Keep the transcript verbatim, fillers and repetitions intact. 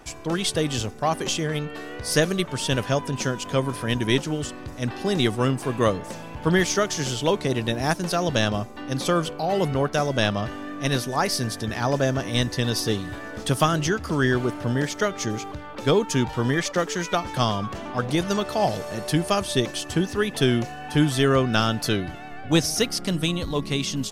Three stages of profit sharing, seventy percent of health insurance covered for individuals, and plenty of room for growth. Premier Structures is located in Athens, Alabama, and serves all of North Alabama and is licensed in Alabama and Tennessee. To find your career with Premier Structures, go to premier structures dot com or give them a call at two five six, two three two, two zero nine two. With six convenient locations